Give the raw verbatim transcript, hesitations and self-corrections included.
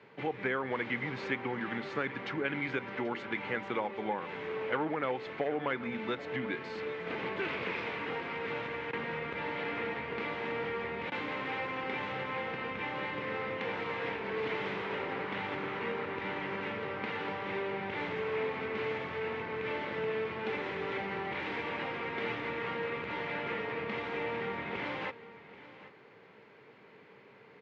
Up there, and when I give you the signal, you're going to snipe the two enemies at the door so they can't set off the alarm. Everyone else, follow my lead. Let's do this.